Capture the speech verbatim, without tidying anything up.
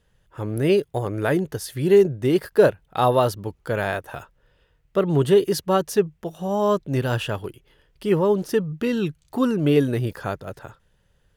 हमने ऑनलाइन तस्वीरें देख कर आवास बुक कराया था, पर मुझे इस बात से बहुत निराशा हुई कि वह उनसे बिलकुल मेल नहीं खाता था।